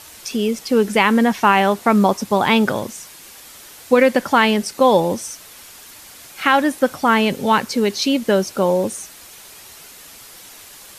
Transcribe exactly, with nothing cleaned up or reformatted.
to examine a file from multiple angles. What are the client's goals? How does the client want to achieve those goals?